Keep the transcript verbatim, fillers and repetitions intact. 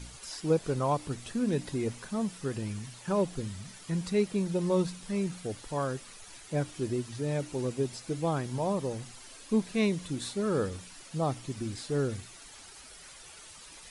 slip an opportunity of comforting, helping, and taking the most painful part after the example of its divine model, who came to serve, not to be served.